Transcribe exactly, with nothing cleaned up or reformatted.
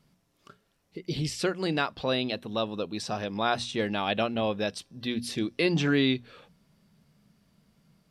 He's certainly not playing at the level that we saw him last year. Now, I don't know if that's due to injury